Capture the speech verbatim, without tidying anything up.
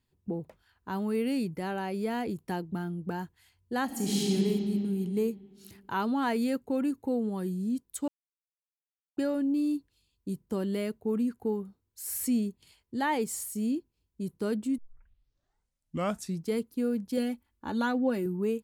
pọ̀ àwọn eré ìdárayá ìta gbangba láti ṣeré nínú ilé. Àwọn ààyè koríko wọ̀nyí tó pé ó ní ìtọ̀lẹ̀ koríko sí láìsí ìtọ́jú láti jẹ́ kí ó jẹ́ aláwọ̀ ewé.